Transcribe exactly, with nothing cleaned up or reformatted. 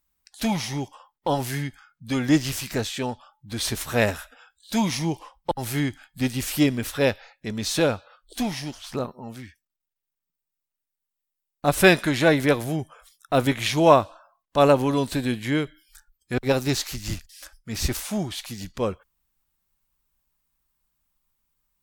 toujours en vue de l'édification de ses frères, toujours en vue d'édifier mes frères et mes sœurs, toujours cela en vue. Afin que j'aille vers vous avec joie par la volonté de Dieu. Et regardez ce qu'il dit. Mais c'est fou ce qu'il dit Paul.